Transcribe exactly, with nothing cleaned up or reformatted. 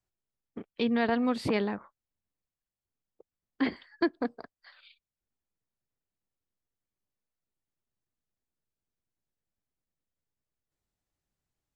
Y no era el murciélago.